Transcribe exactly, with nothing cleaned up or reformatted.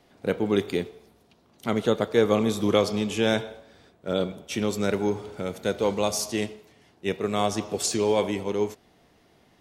republiky. Já bych chtěl také velmi zdůraznit, že činnost NERVu v této oblasti je pro nás i posilou a výhodou.